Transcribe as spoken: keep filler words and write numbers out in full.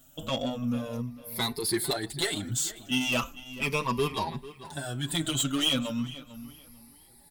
om eh, Fantasy Flight Games. Ja, i denna bubblan. Eh, vi tänkte också gå igenom